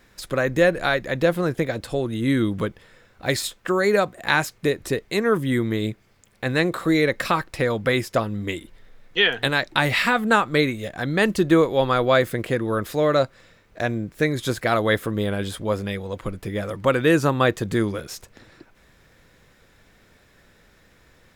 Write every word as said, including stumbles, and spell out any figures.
But I did. I, I definitely think I told you, but I straight up asked it to interview me and then create a cocktail based on me. Yeah. And I, I have not made it yet. I meant to do it while my wife and kid were in Florida, and things just got away from me, and I just wasn't able to put it together. But it is on my to-do list.